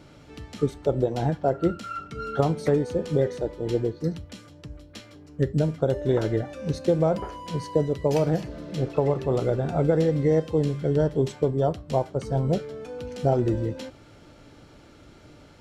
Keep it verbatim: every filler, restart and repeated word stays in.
Fix कर देना है ताकि ट्रंक सही से बैठ सके। ये देखिए एकदम करेक्टली आ गया। इसके बाद इसका जो कवर है ये कवर को लगा दें। अगर ये गेयर कोई निकल जाए तो उसको भी आप वापस से अंदर डाल दीजिए।